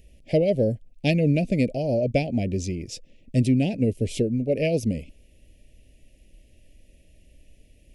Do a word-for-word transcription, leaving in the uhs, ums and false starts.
However, I know nothing at all about my disease, and do not know for certain what ails me.